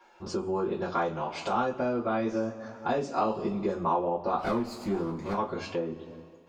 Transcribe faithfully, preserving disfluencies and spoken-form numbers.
sowohl in reiner Stahlbauweise als auch in gemauerter Ausführung hergestellt.